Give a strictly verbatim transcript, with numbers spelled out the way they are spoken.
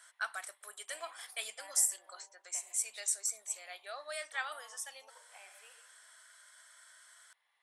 Aparte, pues yo tengo, mira, yo tengo cinco, si te, estoy, si te soy sincera. Yo voy al trabajo y estoy saliendo.